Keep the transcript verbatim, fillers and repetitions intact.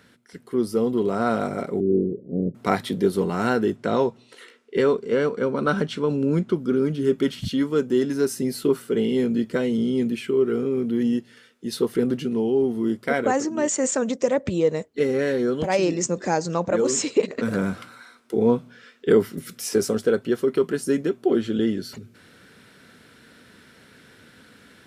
cruzando lá o, o parte desolada e tal. É, é, é uma narrativa muito grande, repetitiva deles assim, sofrendo e caindo e chorando e, e sofrendo de novo. E, É cara, quase uma sessão de terapia, né? é, eu não Pra tive. eles, no caso, não pra Eu, você. ah, pô, eu, sessão de terapia foi o que eu precisei depois de ler isso.